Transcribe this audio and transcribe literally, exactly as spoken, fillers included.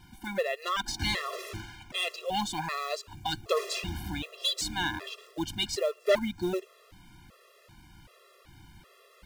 freeway that knocks down, and he also has a thirteen frame heat smash, which makes it a very good